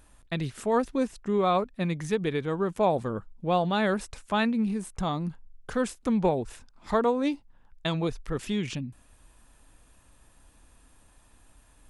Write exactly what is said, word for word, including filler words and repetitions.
And he forthwith drew out and exhibited a revolver, while Mirest, finding his tongue, cursed them both, heartily and with profusion.